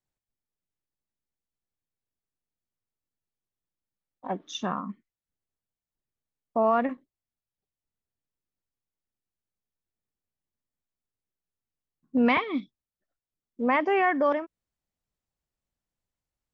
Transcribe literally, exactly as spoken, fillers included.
अच्छा। और? मैं मैं तो यार डोरेमोन।